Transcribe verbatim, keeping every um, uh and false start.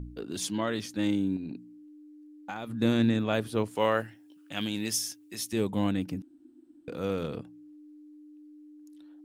the smartest thing I've done in life so far, I mean, it's it's still growing and can uh